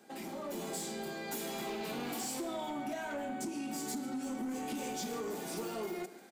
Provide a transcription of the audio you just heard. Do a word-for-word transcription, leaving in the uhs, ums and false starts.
Stone guarantees to lubricate your throat.